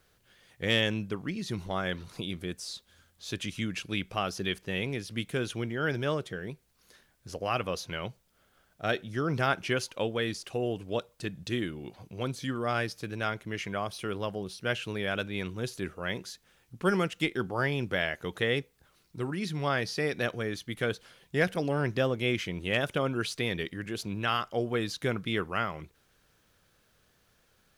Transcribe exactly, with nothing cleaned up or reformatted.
And the reason why I believe it's such a hugely positive thing is because when you're in the military, as a lot of us know, uh, you're not just always told what to do. Once you rise to the non-commissioned officer level, especially out of the enlisted ranks, you pretty much get your brain back, okay? The reason why I say it that way is because you have to learn delegation. You have to understand it. You're just not always going to be around.